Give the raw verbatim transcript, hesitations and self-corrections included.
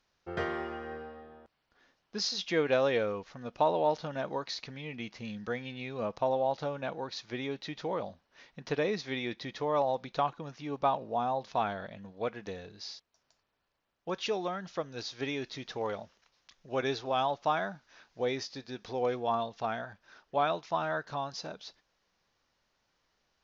This is Joe Delio from the Palo Alto Networks community team bringing you a Palo Alto Networks video tutorial. In today's video tutorial, I'll be talking with you about Wildfire and what it is. What you'll learn from this video tutorial: what is Wildfire, ways to deploy Wildfire, Wildfire concepts,